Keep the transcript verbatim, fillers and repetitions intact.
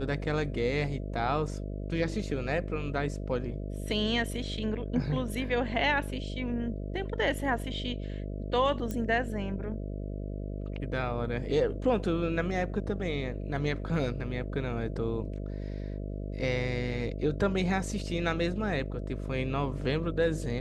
toda aquela guerra e tal. Tu já assistiu, né? Pra não dar spoiler. Sim, assisti. Inclusive, eu reassisti um tempo desse, reassisti todos em dezembro. Que da hora. E, pronto, na minha época também. Na minha época, na minha época não, eu tô. É, eu também reassisti na mesma época, tipo, foi em novembro, dezembro.